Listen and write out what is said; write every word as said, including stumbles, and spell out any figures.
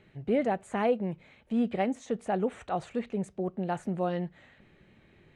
Bilder zeigen, wie Grenzschützer Luft aus Flüchtlingsbooten lassen wollen.